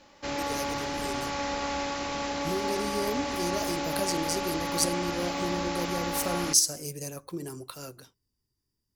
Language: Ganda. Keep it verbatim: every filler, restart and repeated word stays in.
Mu ngeri y'emu era empaka zino zigenda kuzannyibwa mu bibuga bya Bufalansa ebirala kkumi na mukaaga.